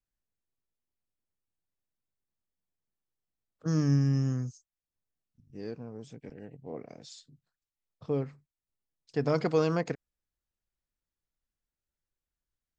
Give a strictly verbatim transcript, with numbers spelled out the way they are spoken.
Mm, y una vez a cargar bolas. Joder, que tengo que ponerme a